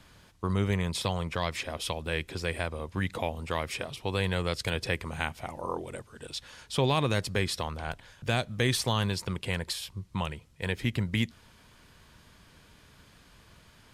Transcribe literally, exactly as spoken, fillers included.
removing and installing drive shafts all day because they have a recall on drive shafts. Well, they know that's going to take them a half hour or whatever it is. So a lot of that's based on that. That baseline is the mechanic's money. And if he can beat